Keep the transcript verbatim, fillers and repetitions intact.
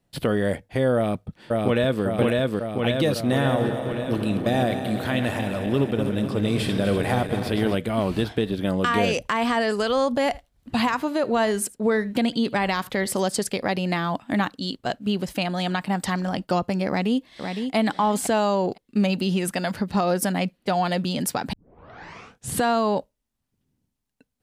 throw your hair up, whatever, whatever. I guess now, looking back, you kind of had a little bit of an inclination that it would happen. So you're like, oh, this bitch is going to look I, good. I had a little bit. Half of it was, we're going to eat right after, so let's just get ready now. Or not eat, but be with family. I'm not going to have time to like go up and get ready. ready. And also, maybe he's going to propose and I don't want to be in sweatpants. So